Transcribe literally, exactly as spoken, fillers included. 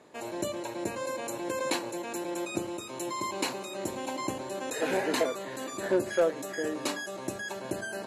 That's fucking crazy.